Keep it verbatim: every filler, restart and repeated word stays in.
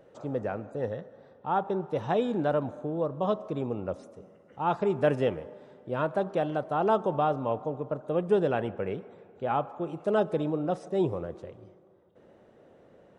उसकी में जानते हैं आप इंतहाई नरम खू और बहुत करीमुन नफ्स थे, आखिरी दर्जे में, यहाँ तक कि अल्लाह ताला को बाज़ मौक़ों के ऊपर तवज्जो दिलानी पड़ी कि आपको इतना करीमुन नफ्स नहीं होना चाहिए।